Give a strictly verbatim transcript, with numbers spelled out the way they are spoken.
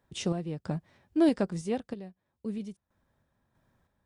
человека, но и как в зеркале увидеть